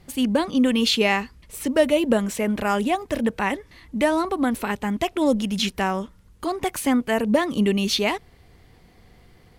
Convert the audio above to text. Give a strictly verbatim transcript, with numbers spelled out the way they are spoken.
Si Bank Indonesia sebagai bank sentral yang terdepan dalam pemanfaatan teknologi digital, Contact Center Bank Indonesia